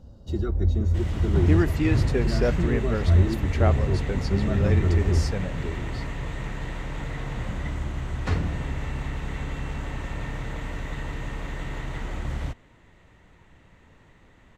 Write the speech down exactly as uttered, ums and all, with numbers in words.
He refused to accept reimbursements for travel expenses related to his Senate duties.